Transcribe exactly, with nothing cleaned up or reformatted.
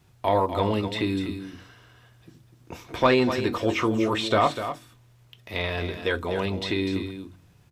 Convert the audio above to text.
are going to play into the culture war stuff, and they're going to